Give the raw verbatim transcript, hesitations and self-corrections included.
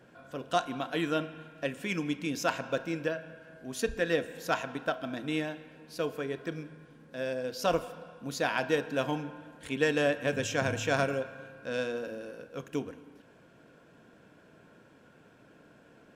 في القائمة أيضا ألفين ومئتين صاحب باتيندا وستة آلاف صاحب بطاقة مهنية سوف يتم صرف مساعدات لهم خلال هذا الشهر شهر أكتوبر.